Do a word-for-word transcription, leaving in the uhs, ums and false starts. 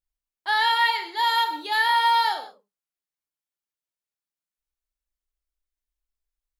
I love you.